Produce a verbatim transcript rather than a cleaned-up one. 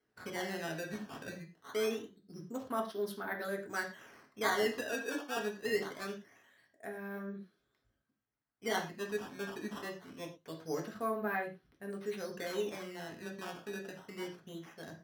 Ja, ja, ja, dat is nee, nogmaals onsmakelijk, maar ja, het, het is wat het is. En um, ja, dat, is, dat, is, dat, dat, dat hoort er gewoon bij. En dat is oké. Okay. En uh, nogmaals, gelukkig vind ik niet... Uh,